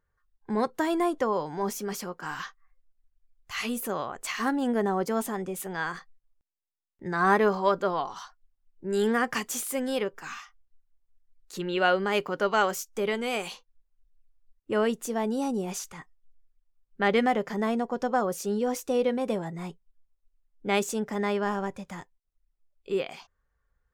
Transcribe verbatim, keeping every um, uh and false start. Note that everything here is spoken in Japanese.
もったいないと申しましょうか。大層チャーミングなお嬢さんですが。なるほど。荷が勝ちすぎるか。君はうまい言葉を知ってるね。陽一はニヤニヤした。まるまる金井の言葉を信用している目ではない。内心金井は慌てた。いえ、